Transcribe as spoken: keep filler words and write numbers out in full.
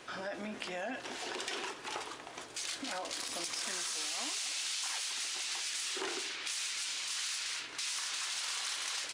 Let me get out some tinfoil.